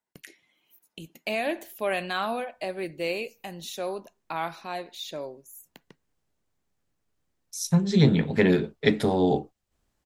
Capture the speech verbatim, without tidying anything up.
It aired for an hour every day and showed archive shows. 三次元における、えっと、